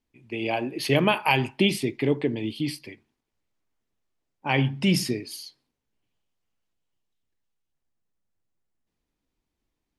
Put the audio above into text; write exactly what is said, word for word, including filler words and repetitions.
de Al- se llama Altice, creo que me dijiste. Aitices.